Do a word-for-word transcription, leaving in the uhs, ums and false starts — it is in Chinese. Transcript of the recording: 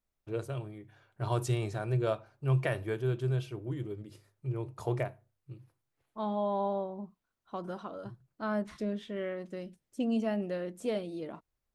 这个三文鱼，然后煎一下，那个那种感觉，这个真的是无与伦比，那种口感。嗯哦，好的好的，那就是对，听一下你的建议，然后。